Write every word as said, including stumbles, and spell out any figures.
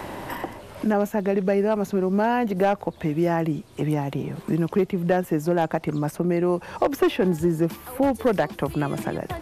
Nabasagali bayira amasomero mangi gakopa ebyali ebyaliyo. You know, creative dances zola akati mu masomero. Obsessions is a full product of Nabasagali.